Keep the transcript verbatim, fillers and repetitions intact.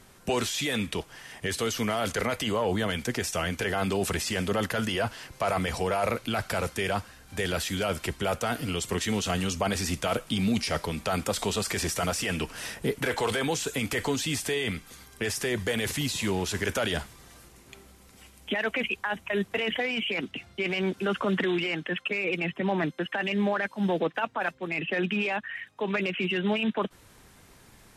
por ciento. Esto es una alternativa, obviamente, que está entregando, ofreciendo la alcaldía para mejorar la cartera de la ciudad, que Plata en los próximos años va a necesitar, y mucha, con tantas cosas que se están haciendo. Eh, recordemos en qué consiste este beneficio, secretaria. Claro que sí, hasta el trece de diciembre tienen los contribuyentes que en este momento están en mora con Bogotá para ponerse al día con beneficios muy importantes